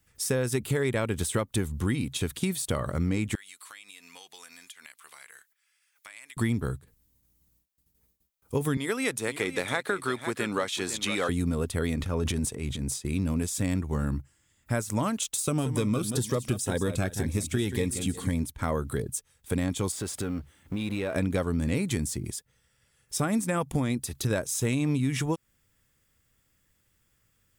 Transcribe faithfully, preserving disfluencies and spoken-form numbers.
says it carried out a disruptive breach of Kyivstar, a major Ukrainian mobile and internet provider. By Andy Greenberg. Over nearly a decade, the hacker group within Russia's G R U military intelligence agency, known as Sandworm, has launched some of the most disruptive cyber attacks in history against Ukraine's power grids, financial system, media, and government agencies. Signs now point to that same usual